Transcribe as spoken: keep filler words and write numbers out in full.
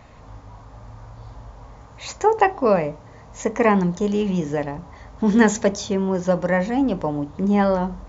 что такое с экраном телевизора у нас почему изображение помутнело